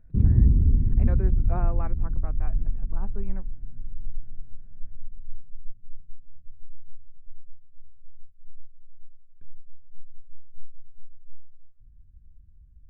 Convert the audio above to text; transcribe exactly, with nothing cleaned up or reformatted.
turn. I know there's uh, a lot of talk about that in the Ted Lasso universe.